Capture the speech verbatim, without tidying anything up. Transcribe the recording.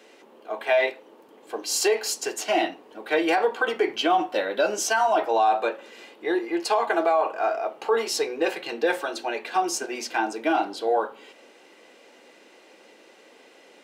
okay, from six to ten, okay? You have a pretty big jump there. It doesn't sound like a lot, but you're, you're talking about a, a pretty significant difference when it comes to these kinds of guns. Or